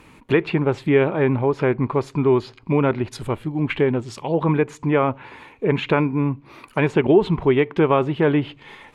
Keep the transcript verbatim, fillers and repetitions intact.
Blättchen, was wir allen Haushalten kostenlos monatlich zur Verfügung stellen. Das ist auch im letzten Jahr entstanden. Eines der großen Projekte war sicherlich